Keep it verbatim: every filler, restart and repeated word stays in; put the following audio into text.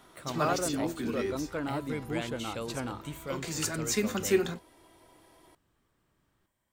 Okay, sie ist eine zehn von zehn und hat